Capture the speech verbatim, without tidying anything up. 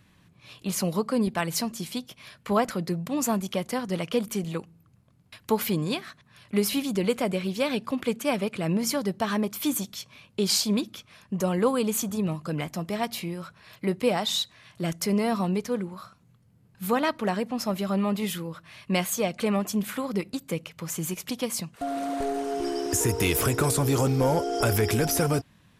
Ils sont reconnus par les scientifiques pour être de bons indicateurs de la qualité de l'eau. Pour finir, le suivi de l'état des rivières est complété avec la mesure de paramètres physiques et chimiques dans l'eau et les sédiments, comme la température, le pH, la teneur en métaux lourds. Voilà pour la réponse environnement du jour. Merci à Clémentine Flour de E-Tech pour ses explications. C'était Fréquence Environnement avec l'Observatoire.